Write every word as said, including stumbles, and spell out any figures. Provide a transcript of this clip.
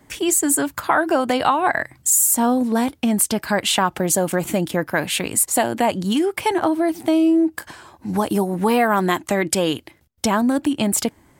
pieces of cargo they are. So let Instacart shoppers overthink your groceries so that you can overthink what you'll wear on that third date. Download the Instacart